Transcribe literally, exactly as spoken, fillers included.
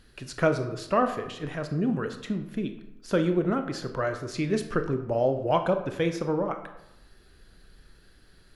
Because of the starfish, it has numerous tube feet, so you would not be surprised to see this prickly ball walk up the face of a rock.